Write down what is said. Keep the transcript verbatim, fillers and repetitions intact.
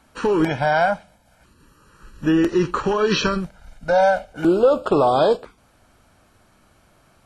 we have the equation that look like